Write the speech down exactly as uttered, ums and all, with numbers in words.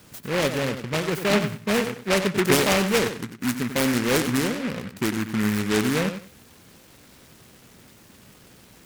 Yeah, Dennis, about yourself? Well, where can people so, find you? You can find me right here on Cable Community Radio.